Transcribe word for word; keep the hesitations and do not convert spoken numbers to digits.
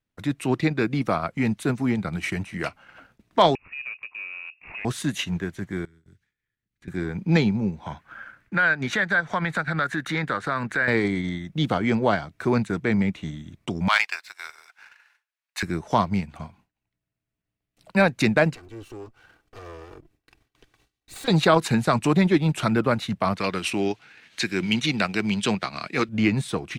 就昨天的立法院正副院长的选举啊，爆事情的这个这个内幕哈。那你现在在画面上看到是今天早上在立法院外啊，柯文哲被媒体堵麦的这个这个画面哈。那简单讲就是说，呃，盛嚣尘上，昨天就已经传得乱七八糟的说，这个民进党跟民众党啊要联手去